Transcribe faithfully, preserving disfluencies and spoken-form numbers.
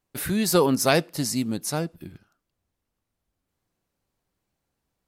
Füße und salbte sie mit Salböl.